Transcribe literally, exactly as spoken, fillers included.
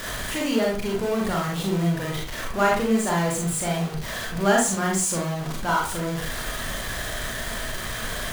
For the young people were gone, he lingered, wiping his eyes and saying, "Bless my soul," thoughtfully.